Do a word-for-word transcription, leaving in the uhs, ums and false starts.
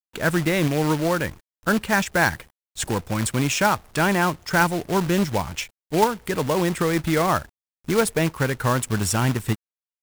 every day more rewarding. Earn cash back. Score points when you shop, dine out, travel, or binge watch. Or get a low intro A P R. U S Bank credit cards were designed to fit